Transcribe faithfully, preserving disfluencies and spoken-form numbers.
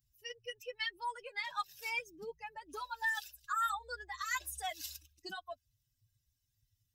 Fun kunt je mij volgen hè, op Facebook en bij Dommeland. Ah, onder de adsense knoppen.